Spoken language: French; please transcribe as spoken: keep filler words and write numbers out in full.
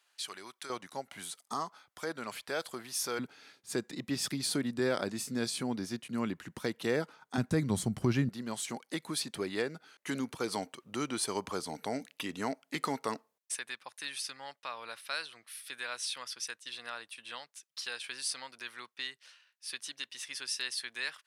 sur les hauteurs du campus un, près de l'amphithéâtre Visseul. Cette épicerie solidaire à destination des étudiants les plus précaires intègre dans son projet une dimension éco-citoyenne que nous présentent deux de ses représentants, Kélian et Quentin. Ça a été porté justement par la F A G, donc Fédération Associative Générale Étudiante, qui a choisi justement de développer ce type d'épicerie sociale et solidaire